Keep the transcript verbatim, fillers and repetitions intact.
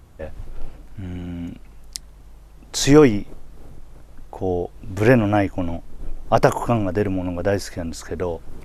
うーん強いこうブレのないこのアタック感が出るものが大好きなんですけど、